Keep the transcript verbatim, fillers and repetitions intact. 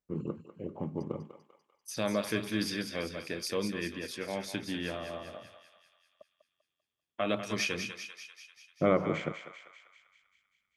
Aucun problème. Ça m'a fait plaisir, euh, Mackinson, et bien sûr, on se dit à, à la prochaine. À la prochaine.